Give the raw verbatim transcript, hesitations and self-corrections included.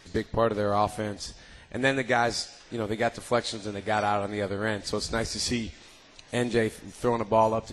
big part of their offense. And then the guys, you know, they got deflections and they got out on the other end. So it's nice to see N J throwing the ball up to